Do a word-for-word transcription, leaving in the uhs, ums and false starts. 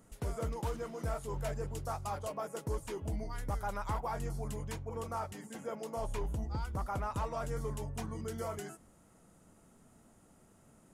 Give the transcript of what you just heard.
Ezenu onye munya so kaje buta achobaze ko segumu makana agwa anyi fulu di pulu na bisize mu no sofu makana alo anyi lulu kulu millions